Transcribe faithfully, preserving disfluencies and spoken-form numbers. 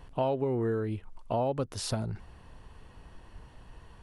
All were weary, all but the sun.